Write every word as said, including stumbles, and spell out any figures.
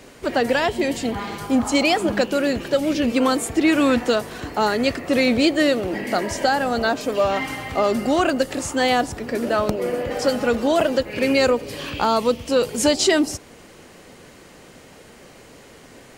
Фотографии очень интересны, которые к тому же демонстрируют а, некоторые виды там, старого нашего а, города Красноярска, когда он центра города, к примеру. А вот зачем